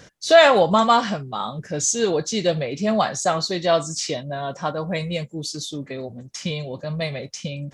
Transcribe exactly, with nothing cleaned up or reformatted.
虽然我妈妈很忙，可是我记得每天晚上睡觉之前呢，她都会念故事书给我们听，我跟妹妹听。